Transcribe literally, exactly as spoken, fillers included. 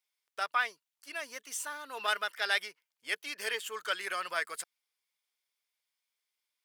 तपाईँ किन यति सानो मर्मतका लागि यति धेरै शुल्क लिइरहनु भएको छ?